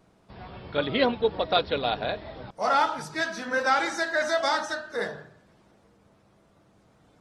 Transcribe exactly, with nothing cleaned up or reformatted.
कल ही हमको पता चला है। और आप इसके जिम्मेदारी से कैसे भाग सकते हैं?